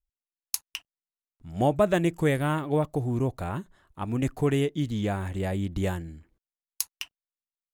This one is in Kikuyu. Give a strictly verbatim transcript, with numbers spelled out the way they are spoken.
Mombatha nĩ kwega gwa kũhurũka amu nĩ kũrĩ iria rĩa Indian.